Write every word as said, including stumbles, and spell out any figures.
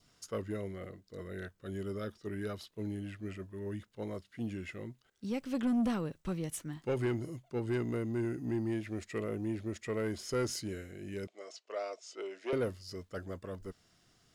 stawione, tak jak pani redaktor i ja wspomnieliśmy, że było ich ponad pięćdziesiąt. Jak wyglądały, powiedzmy? Powiem, powiemy, my, my mieliśmy wczoraj, mieliśmy wczoraj sesję. Jedna z prac, wiele tak naprawdę